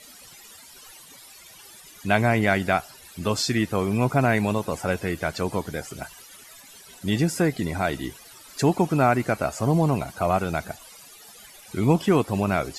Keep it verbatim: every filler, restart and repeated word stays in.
長い間、どっしりと動かないものとされていた彫刻ですが、にじゅっせいきに入り、彫刻のあり方そのものが変わる中、動きを伴う